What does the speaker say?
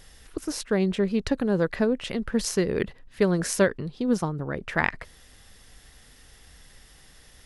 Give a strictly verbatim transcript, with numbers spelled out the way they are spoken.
With the stranger, he took another coach and pursued, feeling certain he was on the right track.